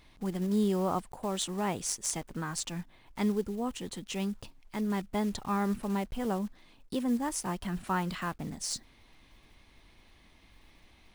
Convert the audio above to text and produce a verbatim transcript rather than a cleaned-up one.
"With a meal of coarse rice," said the master, "and with water to drink, and my bent arm for my pillow, even thus I can find happiness."